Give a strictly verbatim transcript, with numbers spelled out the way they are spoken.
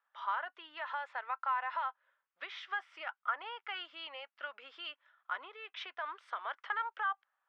भारतीयः सर्वकारः विश्वस्य अनेकैः नेतृभिः अनिरीक्षितं समर्थनं प्राप्त।